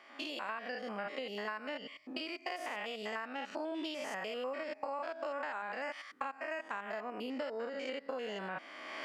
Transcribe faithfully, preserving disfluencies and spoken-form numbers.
ஆடுறது மட்டும் இல்லாமல் விரித்த சடை இல்லாமல் பூம்பிய சடையோடு கோபத்தோடு ஆடுற அப்புற தாண்டவம் இந்த ஒரு திருக்கோயில்